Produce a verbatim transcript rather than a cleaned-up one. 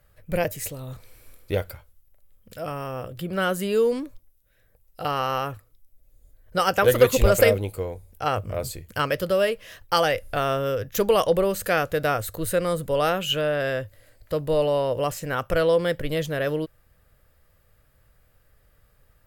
Bratislava. Jaká? A, gymnázium a... No a tam sa trochu pozastavím. A, Asi. a metodovej. Ale uh, čo bola obrovská teda skúsenosť bola, že to bolo vlastne na prelome pri nežnej revolúcii.